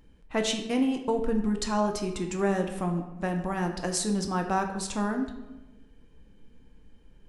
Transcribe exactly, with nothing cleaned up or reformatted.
Had she any open brutality to dread from Van Brandt as soon as my back was turned?